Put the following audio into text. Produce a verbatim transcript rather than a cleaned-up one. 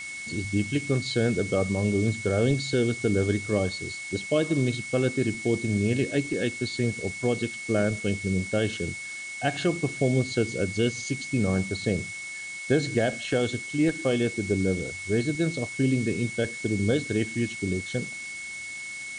is deeply concerned about Mangaung's growing service delivery crisis, despite the municipality reporting nearly eighty-eight percent of projects planned for implementation. Actual performance sits at just sixty-nine percent. This gap shows a clear failure to deliver. Residents are feeling the impact through missed refuge collection,